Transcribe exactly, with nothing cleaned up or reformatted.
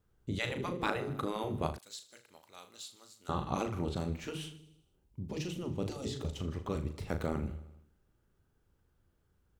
ییٚلہِ بہٕ پنٕنۍ کٲم وقتس پیٹھ مۄکلاونس منز نااہل روزان چھُس بہٕ چھُس نہٕ وۄدٲسۍ گژھُن رُکٲوِتھ ہیكان ۔